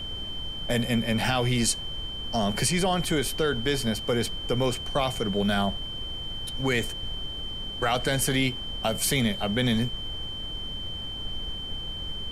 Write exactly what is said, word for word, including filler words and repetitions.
and, and, and how he's, um, because he's on to his third business, but it's the most profitable now with route density. I've seen it. I've been in